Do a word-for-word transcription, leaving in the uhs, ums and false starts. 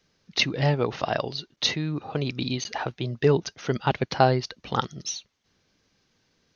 To Aerophiles, two honeybees have been built from advertised plans.